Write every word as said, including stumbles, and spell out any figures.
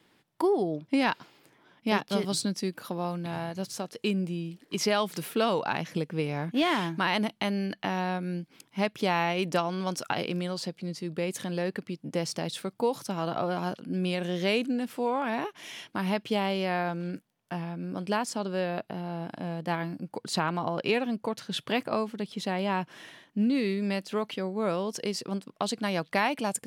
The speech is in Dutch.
Cool. Ja, ja dat, dat je... was natuurlijk gewoon... Uh, dat zat in diezelfde flow eigenlijk weer. Ja. Maar en, en um, heb jij dan... Want uh, inmiddels heb je natuurlijk Beter en Leuk... heb je destijds verkocht. Er hadden, uh, hadden meerdere redenen voor. Hè? Maar heb jij... Um, Um, want laatst hadden we uh, uh, daar een, samen al eerder een kort gesprek over. Dat je zei, ja, nu met Rock Your World is... Want als ik naar jou kijk, laat ik